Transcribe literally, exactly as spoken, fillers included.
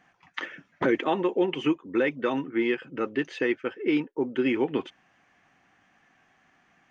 Uit ander onderzoek blijkt dan weer dat dit cijfer één op driehonderd